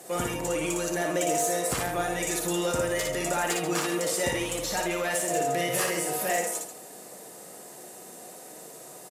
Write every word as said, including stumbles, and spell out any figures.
Funny boy, you was not making sense. Have my niggas pull up with that big body with a machete and chop your ass in the bitch. That is a fact.